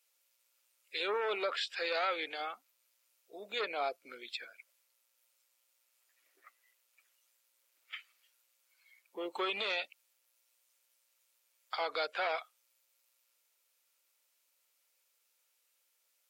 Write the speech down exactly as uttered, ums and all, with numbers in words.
એવો લક્ષ થયા વિના ઉગે ના આત્મવિચાર. કોઈ કોઈને આ ગાથા